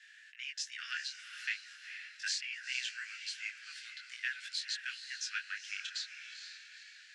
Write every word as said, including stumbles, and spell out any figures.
needs the eyes of faith to see in these ruins the equivalent of the edifices built inside my cages.